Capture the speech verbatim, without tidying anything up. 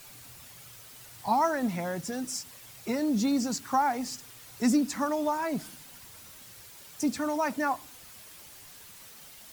Our inheritance in Jesus Christ is eternal life. It's eternal life. Now,